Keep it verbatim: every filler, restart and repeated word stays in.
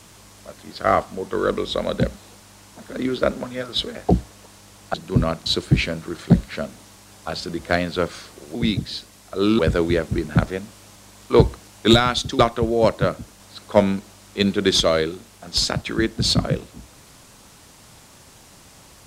But he's half motor rebel, some of them. I can use that money elsewhere. Do not sufficient reflection as to the kinds of weeks, weather we have been having. Look, the last two lot of water come into the soil and saturate the soil.